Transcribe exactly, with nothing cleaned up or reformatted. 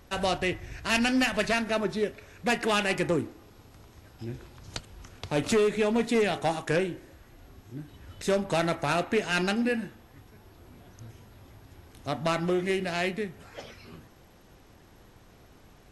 บอดตีอันนั้นแม่ประชันกัมพูชีได้กว่าได้กันตุยไอ้เชี่ยเขียวไม่เชี่ยเกาะเกยชมก่อนนะป่าปีอันนั้นด้วยตัดบานมืองี้นะไอ้ดิ